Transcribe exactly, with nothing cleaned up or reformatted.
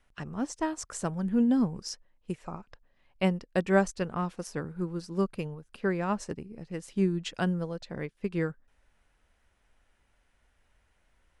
I must ask someone who knows, he thought, and addressed an officer who was looking with curiosity at his huge, unmilitary figure.